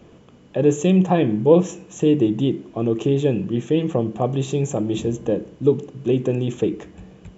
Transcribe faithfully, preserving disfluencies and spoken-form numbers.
at the same time both say they did on occasion refrain from publishing submissions that looked blatantly fake